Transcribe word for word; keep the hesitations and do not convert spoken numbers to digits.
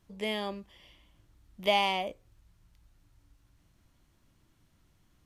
them that